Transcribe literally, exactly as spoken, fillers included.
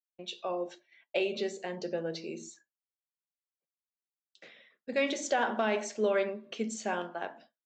of ages and abilities. We're going to start by exploring Kids Sound Lab.